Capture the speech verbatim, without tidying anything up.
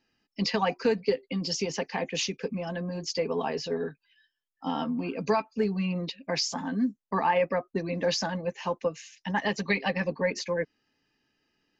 until I could get in to see a psychiatrist, she put me on a mood stabilizer. Um, we abruptly weaned our son, or I abruptly weaned our son with help of, and that's a great, I have a great story.